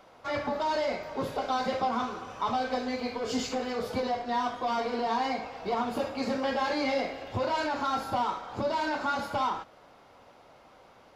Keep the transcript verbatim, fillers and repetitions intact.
पुकारे उस तकाजे पर हम अमल करने की कोशिश करें, उसके लिए अपने आप को आगे ले आए। ये हम सब की जिम्मेदारी है। खुदा न खास्ता खुदा न खास्ता